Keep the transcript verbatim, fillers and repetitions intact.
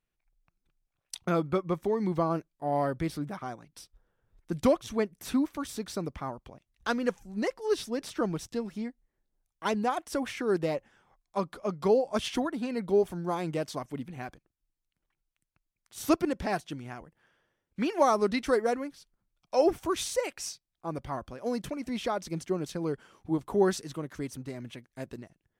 Uh, but before we move on, are basically the highlights. The Ducks went two for six on the power play. I mean, if Nicholas Lidstrom was still here, I'm not so sure that a, a goal, a shorthanded goal from Ryan Getzlaf would even happen. Slipping it past Jimmy Howard. Meanwhile, the Detroit Red Wings, zero for six on the power play. Only twenty-three shots against Jonas Hiller, who, of course, is going to create some damage at the net.